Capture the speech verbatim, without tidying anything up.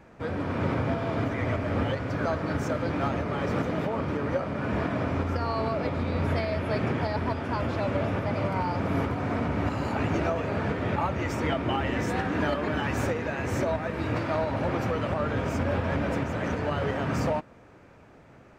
Right, two thousand seven, not in last was informed. Here we go. So, what would you say it's like to play a hometown show versus anywhere else? Uh, you know, obviously I'm biased, you know, when I say that. So, I mean, you know, home is where the heart is, and, and that's exactly why we have a song.